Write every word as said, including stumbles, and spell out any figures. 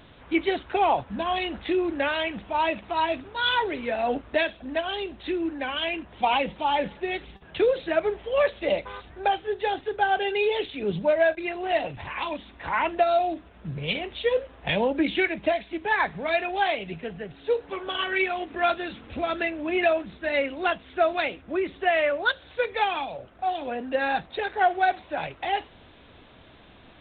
You just call nine two nine, five five, Mario. That's nine two nine, five five six, two seven four six. Message us about any issues wherever you live. House, condo, mansion? And we'll be sure to text you back right away, because at Super Mario Brothers Plumbing, we don't say let's wait. We say let's go. Oh, and uh, check our website, S